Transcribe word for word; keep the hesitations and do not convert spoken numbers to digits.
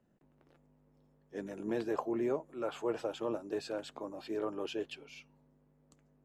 En el mes de julio, las fuerzas holandesas conocieron los hechos.